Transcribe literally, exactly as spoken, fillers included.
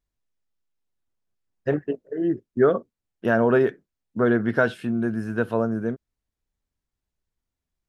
Hem izlemeyi istiyor. Yani orayı böyle birkaç filmde, dizide falan izlemiş.